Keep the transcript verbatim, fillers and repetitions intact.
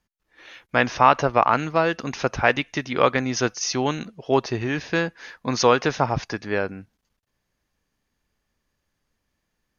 Mein Vater war Anwalt und verteidigte die Organisation Rote Hilfe und sollte verhaftet werden.